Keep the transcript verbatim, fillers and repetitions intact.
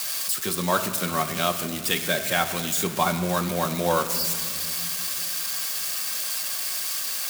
It's because the market's been running up, and you take that capital and you just go buy more and more and more.